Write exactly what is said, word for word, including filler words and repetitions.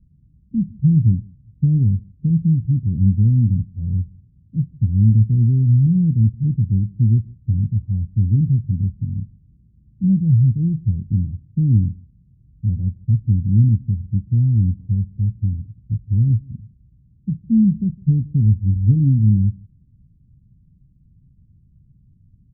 This painted show of shaking people enjoying themselves a sign that they were more than capable to withstand the harsher winter conditions, and that they had also enough food, not exactly the image of decline caused by climatic fluctuation. It seems that culture was resilient enough